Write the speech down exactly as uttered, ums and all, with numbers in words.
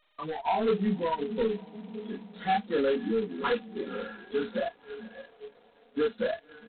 I want all of you grown folks to calculate your life there. Just that. Just that.